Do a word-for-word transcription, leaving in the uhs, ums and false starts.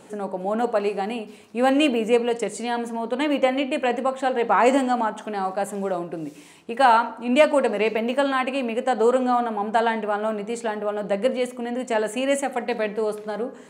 ఒక మోనోపలి కానీ ఇవన్నీ బీజేపీలో చర్చనీయాంశం అవుతున్నాయి. వీటన్నిటిని ప్రతిపక్షాలు రేపు ఆయుధంగా మార్చుకునే అవకాశం కూడా ఉంటుంది. ఇక ఇండియా కూటమి రేపు ఎన్నికల నాటికి మిగతా దూరంగా ఉన్న మమతా లాంటి వాళ్ళను, నితీష్ లాంటి వాళ్ళను దగ్గర చేసుకునేందుకు చాలా సీరియస్ ఎఫర్టే పెడుతూ వస్తున్నారు.